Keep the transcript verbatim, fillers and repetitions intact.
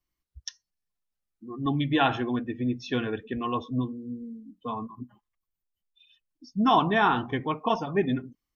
non mi piace come definizione perché non lo so, non, no, no, no, neanche qualcosa, vedi,